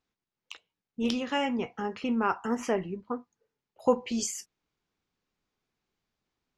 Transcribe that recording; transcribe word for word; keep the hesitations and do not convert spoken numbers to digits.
Il y règne un climat insalubre, propice